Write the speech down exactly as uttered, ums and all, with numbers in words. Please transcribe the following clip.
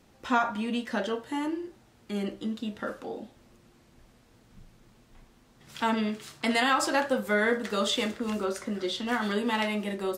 Pop Beauty Cudgel Pen in Inky Purple. Um, and then I also got the Verb Ghost Shampoo and Ghost Conditioner. I'm really mad I didn't get a Ghost